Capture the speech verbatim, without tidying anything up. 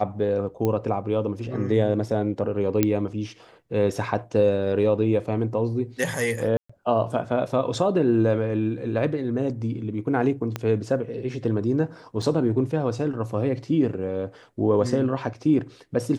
تلعب كوره، تلعب رياضه، مفيش مم. انديه مثلا طر- رياضيه، مفيش آه، ساحات آه، رياضيه، فاهم انت قصدي؟ دي حقيقة. اه ف- ف- فقصاد ال- ال- العبء المادي اللي بيكون عليك وانت في- بسبب عيشه المدينه، قصادها بيكون فيها وسائل رفاهيه كتير، آه، ووسائل مم. راحه كتير. بس